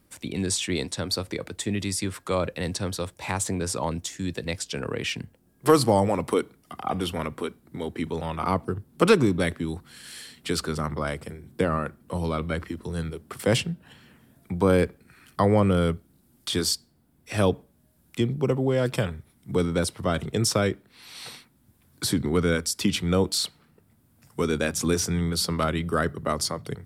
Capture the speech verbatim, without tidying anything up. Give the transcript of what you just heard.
the industry, in terms of the opportunities you've got, and in terms of passing this on to the next generation? First of all, I want to put, I just want to put more people on the opera, particularly black people, just because I'm black and there aren't a whole lot of black people in the profession. But I want to just help in whatever way I can, whether that's providing insight, excuse me, whether that's teaching notes, whether that's listening to somebody gripe about something,